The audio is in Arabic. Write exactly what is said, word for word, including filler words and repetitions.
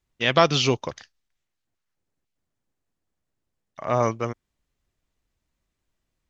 يعني بعد الجوكر. اه ده